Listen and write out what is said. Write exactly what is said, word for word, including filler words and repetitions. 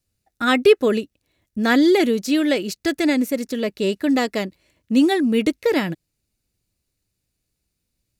അടിപൊളി! നല്ല രുചിയുള്ള ഇഷ്ടത്തിനനുസരിച്ചുള്ള കേക്കുണ്ടാക്കാൻ നിങ്ങൾ മിടുക്കരാണ്.